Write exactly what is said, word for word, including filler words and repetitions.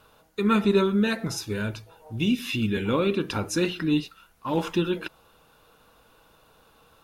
Immer wieder bemerkenswert, wie viele Leute tatsächlich auf die Rekl